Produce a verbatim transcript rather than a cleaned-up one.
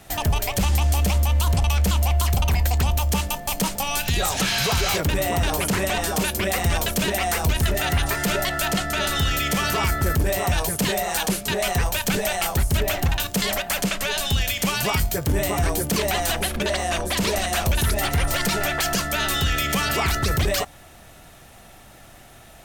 Yo, rock the bell, bell, bell, bell, bell. Rock the bell, bell, bell, bell, bell. Rock the bell, bell, bell, bell, bell. Rock the bell.